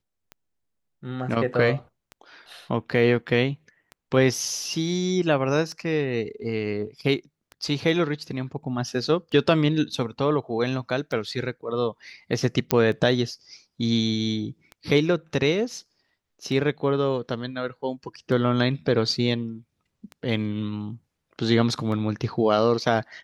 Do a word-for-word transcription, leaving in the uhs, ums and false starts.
más que Ok, todo. ok, ok. Pues sí, la verdad es que eh, Hei- sí, Halo Reach tenía un poco más eso. Yo también, sobre todo, lo jugué en local, pero sí recuerdo ese tipo de detalles. Y Halo tres, sí recuerdo también haber jugado un poquito el online, pero sí en, en, pues digamos como en multijugador. O sea,